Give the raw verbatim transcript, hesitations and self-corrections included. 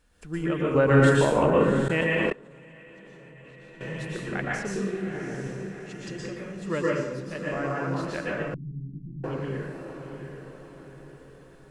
Three other letters followed, and Mister Maximilian should take up his residence at my homestead.